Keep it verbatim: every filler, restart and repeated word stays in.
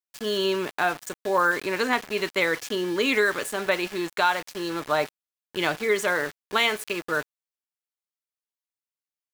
team of support. You know, it doesn't have to be that they're a team leader, but somebody who's got a team of like, you know, here's our landscaper,